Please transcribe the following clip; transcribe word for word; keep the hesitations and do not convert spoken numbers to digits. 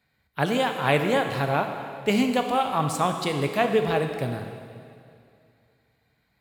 ᱟᱞᱮᱭᱟᱜ ᱟᱭ ᱨᱮᱭᱟᱜ ᱫᱷᱟᱨᱟ ᱛᱮᱦᱮᱧ ᱜᱟᱯᱟ ᱟᱢ ᱥᱟᱶ ᱪᱮᱫ ᱞᱮᱠᱟᱭ ᱵᱮᱵᱷᱟᱨᱮᱫ ᱠᱟᱱᱟ ?